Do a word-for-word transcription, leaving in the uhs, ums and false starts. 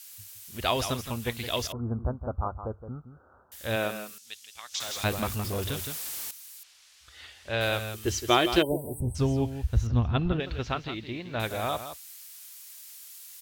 mit Ausnahme von wirklich ausgewiesenen Fensterparkplätzen, ähm, mit Parkscheibe halt machen sollte. Ähm, des Weiteren ist es so, dass es noch andere interessante Ideen da gab.